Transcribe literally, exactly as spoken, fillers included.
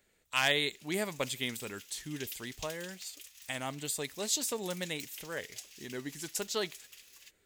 I we have a bunch of games that are two to three players, and I'm just like, let's just eliminate three, you know, because it's such like